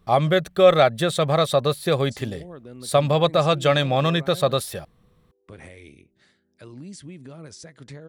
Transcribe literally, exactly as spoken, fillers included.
ଆମ୍ବେଦକର ରାଜ୍ୟସଭାର ସଦସ୍ୟ ହୋଇଥିଲେ, ସମ୍ଭବତଃ ଜଣେ ମନୋନୀତ ସଦସ୍ୟ ।